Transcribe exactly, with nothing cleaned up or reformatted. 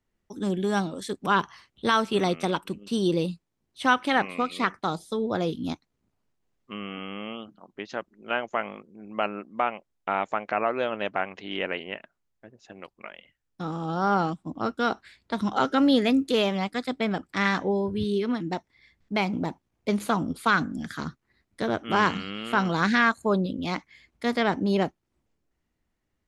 พวกเนื้อเรื่องรู้สึกว่าเล่าทีอืไรจะหลับทุกทีมเลยชอบแค่แบอืบพวกฉากต่อมสู้อะไรอย่างเงี้ยอืมของพี่ชอบนั่งฟังบันบ้างอ่าฟังการเล่าเรื่องในบางทีอะไรเงี้ยก็จะสนุกหน่อยอ๋อของอ้อก็แต่ของอ้อก็มีเล่นเกมนะก็จะเป็นแบบ อาร์ โอ วี ก็เหมือนแบบแบ่งแบบเป็นสองฝั่งอะค่ะก็แบบอืว่าฝั่งละมห้าคนอย่างเงี้ยก็จะแบบมีแบบ